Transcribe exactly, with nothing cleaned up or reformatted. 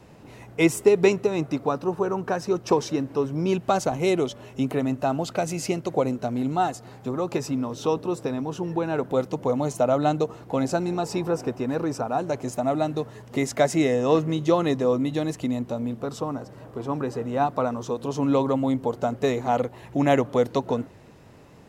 Este veinte veinticuatro fueron casi ochocientos mil pasajeros, incrementamos casi ciento cuarenta mil más. Yo creo que si nosotros tenemos un buen aeropuerto podemos estar hablando con esas mismas cifras que tiene Risaralda, que están hablando que es casi de dos millones, de dos millones quinientas mil personas. Pues hombre, sería para nosotros un logro muy importante dejar un aeropuerto con